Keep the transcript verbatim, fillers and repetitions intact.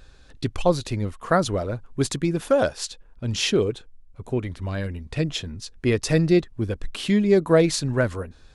Depositing of Crasweller was to be the first, and should, according to my own intentions, be attended with a peculiar grace and reverence.